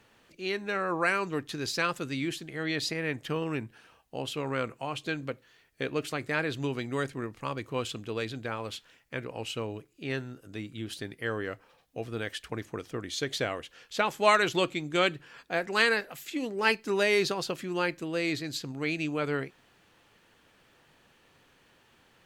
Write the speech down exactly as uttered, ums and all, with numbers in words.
in or around or to the south of the Houston area, San Antonio, and also around Austin. But it looks like that is moving northward. It will probably cause some delays in Dallas and also in the Houston area over the next twenty-four to thirty-six hours. South Florida is looking good. Atlanta, a few light delays, also a few light delays in some rainy weather